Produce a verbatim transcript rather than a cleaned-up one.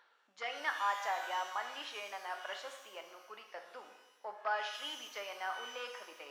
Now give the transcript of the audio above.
ಜೈನ ಆಚಾರ್ಯ ಮಲ್ಲಿಷೇಣನ ಪ್ರಶಸ್ತಿಯನ್ನು ಕುರಿತದ್ದು ಒಬ್ಬ ಶ್ರೀ ವಿಜಯನ ಉಲ್ಲೇಖವಿದೆ.